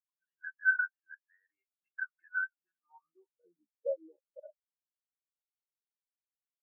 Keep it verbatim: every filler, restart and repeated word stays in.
la gara della serie dei campionati del mondo a Londra.